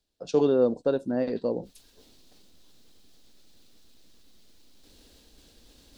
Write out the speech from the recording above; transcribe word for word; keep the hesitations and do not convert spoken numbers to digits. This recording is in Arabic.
شغل مختلف نهائي طبعا.